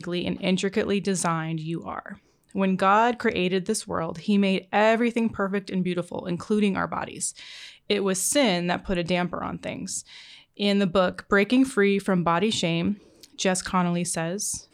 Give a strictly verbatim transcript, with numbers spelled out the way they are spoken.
and intricately designed you are. When God created this world, he made everything perfect and beautiful, including our bodies. It was sin that put a damper on things. In the book, Breaking Free from Body Shame, Jess Connolly says,